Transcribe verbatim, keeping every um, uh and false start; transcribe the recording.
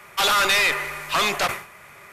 अल्लाह ने हम तक